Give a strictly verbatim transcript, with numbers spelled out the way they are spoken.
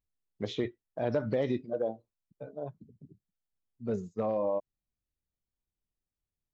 ماشي، اهداف بعيدة مدى. بالظبط.